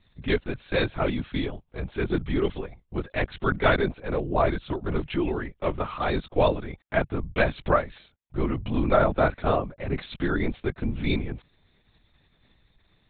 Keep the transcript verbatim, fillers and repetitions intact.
gift that says how you feel and says it beautifully, with expert guidance and a wide assortment of jewelry of the highest quality at the best price. Go to Blue Nile dot com and experience the convenience